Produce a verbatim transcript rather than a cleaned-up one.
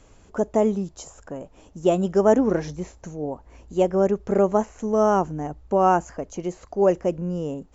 Католическое. Я не говорю Рождество. Я говорю православная Пасха. Через сколько дней?